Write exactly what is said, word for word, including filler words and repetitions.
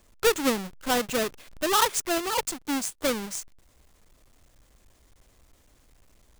Goodwin, cried Drake, the life's going out of these things.